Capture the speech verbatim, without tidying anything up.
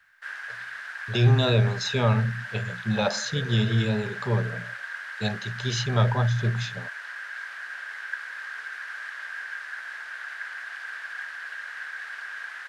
Digna de mención es la sillería del coro, de antiquísima construcción.